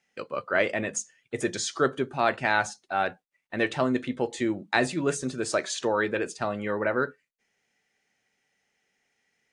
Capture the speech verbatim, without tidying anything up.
book, right? And it's it's a descriptive podcast, uh, and they're telling the people to, as you listen to this like story that it's telling you or whatever,